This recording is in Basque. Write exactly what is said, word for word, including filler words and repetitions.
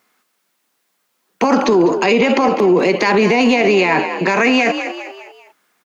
Portu, aireportu eta bidaiariak garraiatzen dituzten autobusak ere bidaiatzen dira.